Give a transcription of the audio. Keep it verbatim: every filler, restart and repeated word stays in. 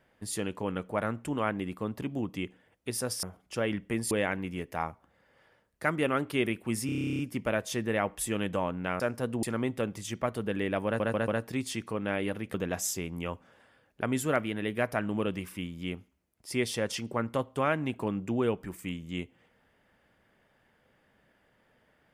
pensione con quarantuno anni di contributi e Sassano, cioè il pensione anni di età. Cambiano anche i requisiti per accedere a opzione donna, sessantadue pensionamento anticipato delle lavoratrici con il ricco dell'assegno. La misura viene legata al numero dei figli. Si esce a cinquantotto anni con due o più figli.